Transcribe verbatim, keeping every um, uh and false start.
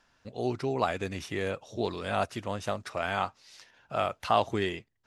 欧洲来的那些货轮啊、集装箱船啊，呃，它会